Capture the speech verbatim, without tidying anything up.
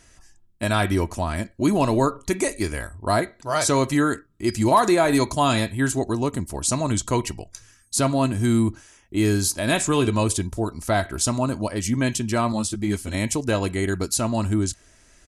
an ideal client. We want to work to get you there, right? Right. So if you're if you are the ideal client, here's what we're looking for. Someone who's coachable. Someone who is, and that's really the most important factor. Someone, as you mentioned, John, wants to be a financial delegator, but someone who is